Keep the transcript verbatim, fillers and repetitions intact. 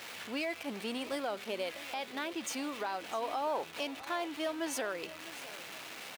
We are conveniently located at ninety-two Route zero zero in Pineville, Missouri.